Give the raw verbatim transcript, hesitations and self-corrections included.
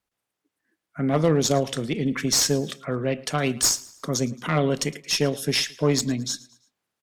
Another result of the increased silt are red tides, causing paralytic shellfish poisonings.